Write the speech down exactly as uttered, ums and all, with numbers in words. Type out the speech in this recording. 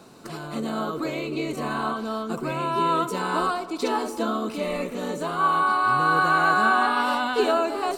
And I'll bring you down on the ground. I'll bring you down. I just don't care, cause I know that I, you're